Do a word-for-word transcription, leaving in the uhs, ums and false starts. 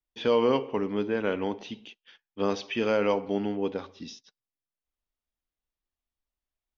Cette ferveur pour le modèle à l'antique va inspirer alors bon nombre d'artistes.